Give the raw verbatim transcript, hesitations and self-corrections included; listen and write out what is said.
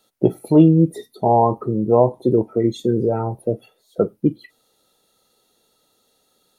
The fleet taught conducted operations out of Subic.